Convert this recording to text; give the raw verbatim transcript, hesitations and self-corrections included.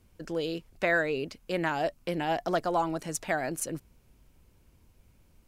buried in a in a like along with his parents and